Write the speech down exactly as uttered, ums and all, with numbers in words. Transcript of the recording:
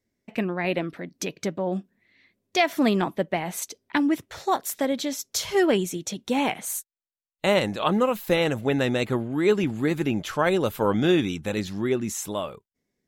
second rate and predictable. Definitely not the best, and with plots that are just too easy to guess. And I'm not a fan of when they make a really riveting trailer for a movie that is really slow.